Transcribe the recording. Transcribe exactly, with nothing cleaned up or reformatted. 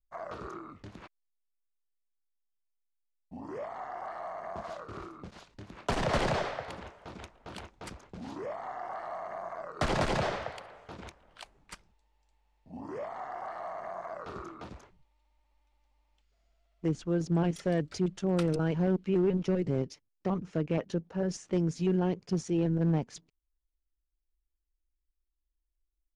This was my third tutorial. I hope you enjoyed it. Don't forget to post things you like to see in the next